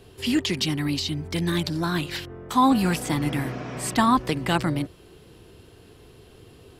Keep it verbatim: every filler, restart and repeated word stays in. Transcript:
Future generation denied life. Call your senator. Stop the government.